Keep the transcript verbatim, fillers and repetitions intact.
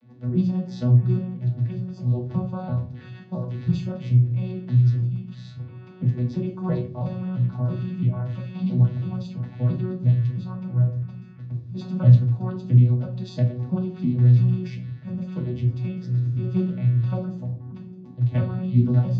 We had so good as we paid this low profile. All the construction A, B's, and E's. Which makes it a great all-around car D V R for anyone who wants to record their adventures on the road. This device records video up to seven twenty p resolution, and the footage it takes is vivid and colorful. The camera utilizes